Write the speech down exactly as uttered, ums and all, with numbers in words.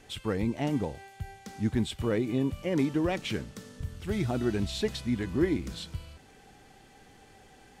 Spraying angle. You can spray in any direction, three hundred sixty degrees.